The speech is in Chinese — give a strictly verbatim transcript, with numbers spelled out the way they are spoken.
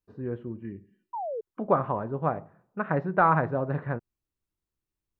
四月数据，不管好还是坏，那还是大家还是要再看。